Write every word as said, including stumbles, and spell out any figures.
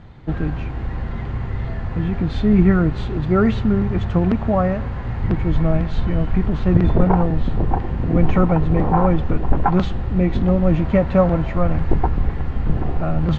voltage. As you can see here, it's, it's very smooth, it's totally quiet, which was nice. You know, people say these windmills, wind turbines make noise, but this makes no noise. You can't tell when it's running. Uh, this